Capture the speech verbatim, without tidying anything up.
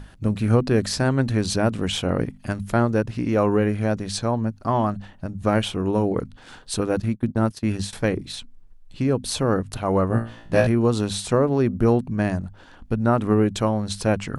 Don Quixote examined his adversary, and found that he already had his helmet on and visor lowered, so that he could not see his face. He observed, however, that he was a sturdily built man, but not very tall in stature.